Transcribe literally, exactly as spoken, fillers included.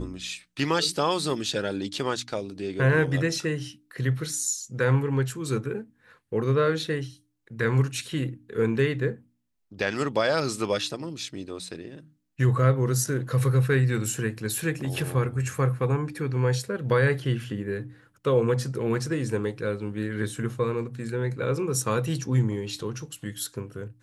olmuş. Bir maç daha uzamış herhalde. İki maç kaldı diye gördüm Ha, bir de haber. şey Clippers Denver maçı uzadı. Orada da bir şey Denver üç iki öndeydi. Denver bayağı hızlı başlamamış mıydı o seriye? Yok abi, orası kafa kafaya gidiyordu sürekli. Sürekli iki fark, Oo. üç fark falan bitiyordu maçlar. Bayağı keyifliydi. Hatta o maçı o maçı da izlemek lazım. Bir Resulü falan alıp izlemek lazım da saati hiç uymuyor işte. O çok büyük sıkıntı.